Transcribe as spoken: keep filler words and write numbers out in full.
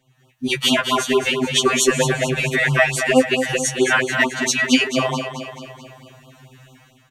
You can't possibly make choices and make fair choices because you're not connected to your people.